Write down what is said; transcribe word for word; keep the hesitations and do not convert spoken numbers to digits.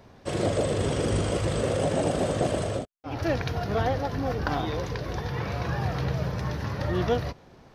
Itu, merayak lah kemarin. Iya.